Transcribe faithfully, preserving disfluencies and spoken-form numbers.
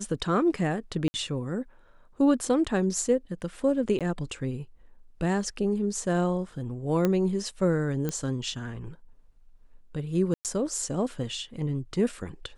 the tomcat, to be sure, who would sometimes sit at the foot of the apple tree, basking himself and warming his fur in the sunshine. But he was so selfish and indifferent